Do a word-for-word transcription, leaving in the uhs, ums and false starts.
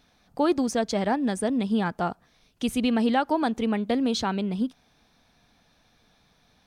कोई दूसरा चेहरा नजर नहीं आता। किसी भी महिला को मंत्रिमंडल में शामिल नहीं